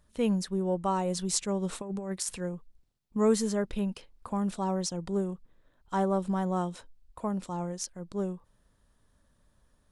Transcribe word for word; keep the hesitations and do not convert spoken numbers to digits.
Things we will buy as we stroll the faubourgs through. Roses are pink, cornflowers are blue. I love my love, cornflowers are blue.